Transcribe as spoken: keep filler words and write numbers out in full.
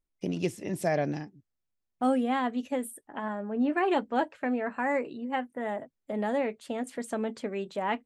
Can you get some insight on that? Oh, yeah, because um, when you write a book from your heart, you have the another chance for someone to reject